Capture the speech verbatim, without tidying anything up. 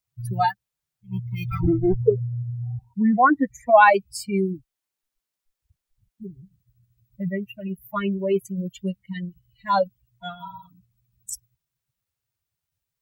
to us. We want to try to you know, eventually find ways in which we can help um,